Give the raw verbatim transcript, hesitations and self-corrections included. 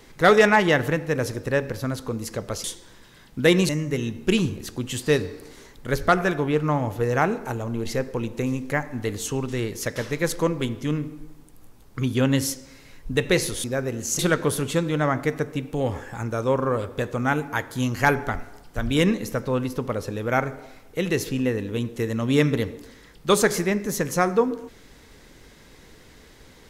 Claudia Anaya, al frente de la Secretaría de Personas con Discapacidad, da inicio del P R I, escuche usted, respalda el gobierno federal a la Universidad Politécnica del Sur de Zacatecas con veintiún millones de pesos. Hizo la construcción de una banqueta tipo andador peatonal aquí en Jalpa. También está todo listo para celebrar el desfile del veinte de noviembre. Dos accidentes, el saldo.